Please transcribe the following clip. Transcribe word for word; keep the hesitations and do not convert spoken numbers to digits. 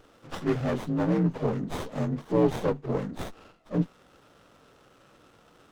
It has nine points and four subpoints, and